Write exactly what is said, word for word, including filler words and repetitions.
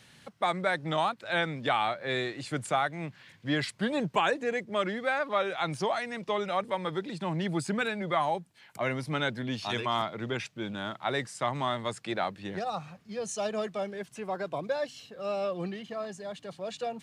Bamberg Nord. Ähm, ja, äh, ich würde sagen, wir spielen den Ball direkt mal rüber, weil an so einem tollen Ort waren wir wirklich noch nie. Wo sind wir denn überhaupt? Aber da müssen wir natürlich Alex. hier mal rüberspielen. Ne? Alex, sag mal, was geht ab hier? Ja, ihr seid heute beim F C Wacker Bamberg äh, und ich als erster Vorstand